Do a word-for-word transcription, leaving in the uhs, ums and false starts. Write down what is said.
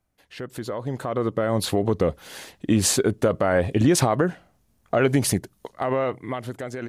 Schöpf ist auch im Kader dabei und Swoboda ist dabei. Elias Habel allerdings nicht. Aber Manfred, ganz ehrlich,